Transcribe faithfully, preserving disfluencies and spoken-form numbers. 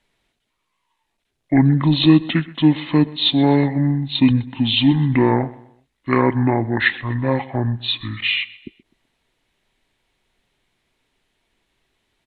Ungesättigte Fettsäuren sind gesünder, werden aber schneller ranzig.